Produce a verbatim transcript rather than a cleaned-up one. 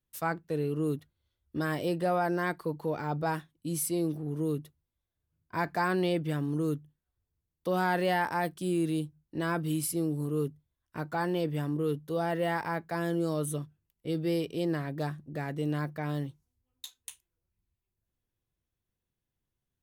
Factory Road ma ị gawa n'akụkụ Aba Isengwu Road, Akanu Ibiam Road, tụgharịa aka iri n'Aba Isengwu Road, Akanu Ibiam Road, tụgharịa aka nri ọzọ ebe ị na-aga ga-adị n'aka nri.